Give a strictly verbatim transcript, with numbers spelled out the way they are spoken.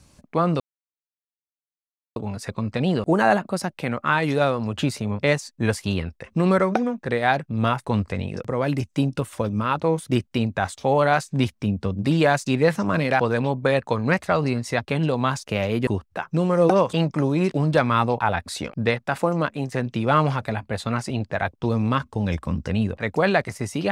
actuando con ese contenido. Una de las cosas que nos ha ayudado muchísimo es lo siguiente. Número uno, crear más contenido. Probar distintos formatos, distintas horas, distintos días y de esa manera podemos ver con nuestra audiencia qué es lo más que a ellos gusta. Número dos, incluir un llamado a la acción. De esta forma incentivamos a que las personas interactúen más con el contenido. Recuerda que si sigues